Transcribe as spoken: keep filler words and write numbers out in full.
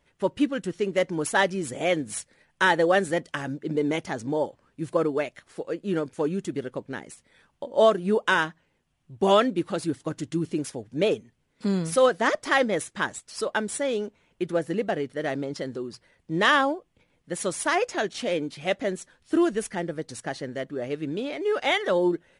For people to think that Mosadi's hands are the ones that um, matters more, you've got to work for, you know, for you to be recognized. Or you are born because you've got to do things for men. Mm. So that time has passed. So I'm saying it was deliberate that I mentioned those. Now, the societal change happens through this kind of a discussion that we are having, me and you and the whole